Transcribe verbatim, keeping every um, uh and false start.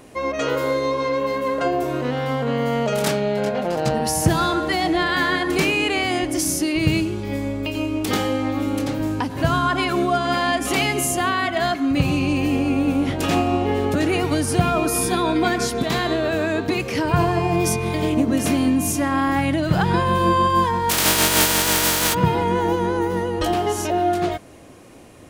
Inside of us.